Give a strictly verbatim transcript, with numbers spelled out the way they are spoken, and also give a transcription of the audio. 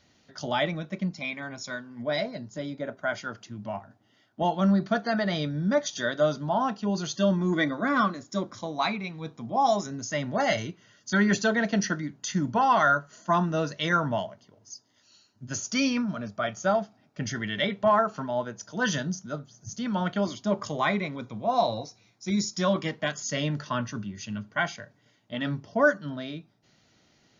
colliding with the container in a certain way, and say you get a pressure of two bar. Well, when we put them in a mixture, those molecules are still moving around and still colliding with the walls in the same way, so you're still going to contribute two bar from those air molecules. The steam, when it's by itself, contributed eight bar from all of its collisions. The steam molecules are still colliding with the walls, so you still get that same contribution of pressure. And importantly,